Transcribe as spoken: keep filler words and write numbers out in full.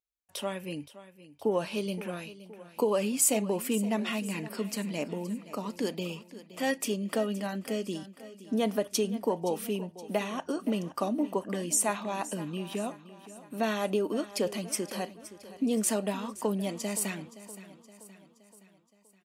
của Helen Roy. Cô ấy xem bộ phim năm hai không không bốn có tựa đề thirteen Going on thirty. Nhân vật chính của bộ phim đã ước mình có một cuộc đời xa hoa ở New York và điều ước trở thành sự thật. Nhưng sau đó cô nhận ra rằng